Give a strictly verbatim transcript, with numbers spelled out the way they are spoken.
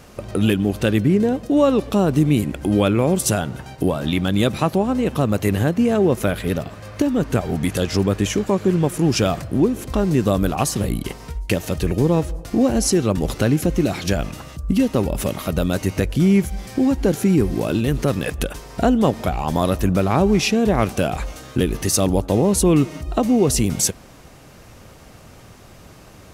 للمغتربين والقادمين والعرسان ولمن يبحث عن إقامة هادئة وفاخرة. تمتعوا بتجربة الشقق المفروشة وفق النظام العصري، كافة الغرف وأسرة مختلفة الأحجام. يتوافر خدمات التكييف والترفيه والإنترنت. الموقع عمارة البلعاوي شارع ارتاح. للاتصال والتواصل أبو وسيم